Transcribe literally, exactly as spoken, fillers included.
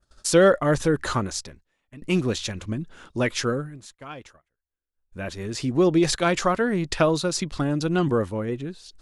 Sir Arthur Coniston, an English gentleman, lecturer and sky trotter. That is, he will be a sky trotter. He tells us he plans a number of voyages.